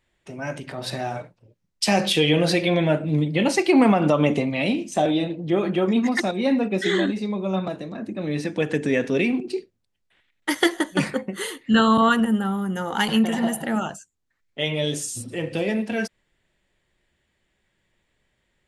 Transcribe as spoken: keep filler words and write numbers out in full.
temática, o sea, chacho, yo no sé quién me, ma- yo no sé quién me mandó a meterme ahí, sabiendo, yo, yo mismo sabiendo que soy malísimo con las matemáticas, me hubiese puesto a estudiar turismo, chico. No, no, no, no. Ah, ¿en qué semestre vas? En el, s- estoy entre el